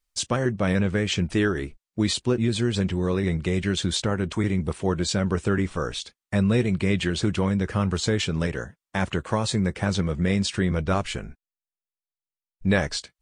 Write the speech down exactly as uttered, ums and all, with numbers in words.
Inspired by innovation theory, we split users into early engagers who started tweeting before December thirty-first, and late engagers who joined the conversation later, after crossing the chasm of mainstream adoption. Next,